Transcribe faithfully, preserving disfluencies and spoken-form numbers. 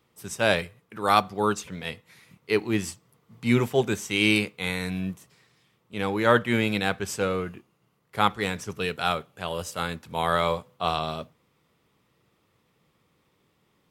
to say. It robbed words from me. It was beautiful to see, and, you know, we are doing an episode comprehensively about Palestine tomorrow. Uh,